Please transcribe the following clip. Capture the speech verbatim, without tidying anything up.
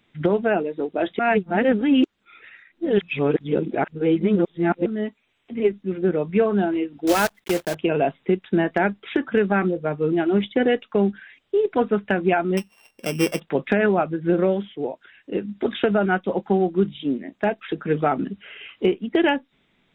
dovele, zauważcie, ale my że jak jest już wyrobione, ono jest gładkie, takie elastyczne, tak? Przykrywamy bawełnianą ściereczką i pozostawiamy, aby odpoczęło, aby wyrosło. Potrzeba na to około godziny, tak? Przykrywamy. I teraz